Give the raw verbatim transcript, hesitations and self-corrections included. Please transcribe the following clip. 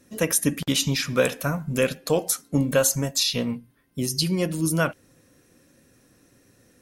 Teksty pieśni Schuberta "Der Tod und das Mädchen" jest dziwnie dwuznaczny.